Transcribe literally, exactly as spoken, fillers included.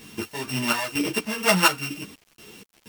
before, you know, it depends on how deep